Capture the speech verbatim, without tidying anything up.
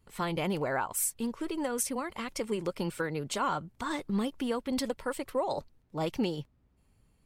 find anywhere else, including those who aren't actively looking for a new job, but might be open to the perfect role, like me.